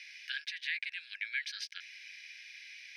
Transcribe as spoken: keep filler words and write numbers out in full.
तांचे जे कितें मॉन्युमेंट्स आसतात